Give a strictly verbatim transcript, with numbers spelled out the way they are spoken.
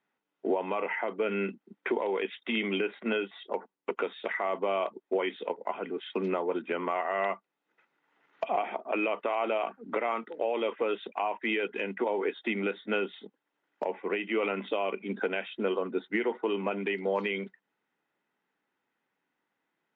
Wa marhaban to our esteemed listeners of Fiqh Sahaba, Voice of Ahlul Sunnah wal Jama'ah. Uh, Allah Ta'ala grant all of us afiyat, and to our esteemed listeners of Radio Al-Ansar International on this beautiful Monday morning.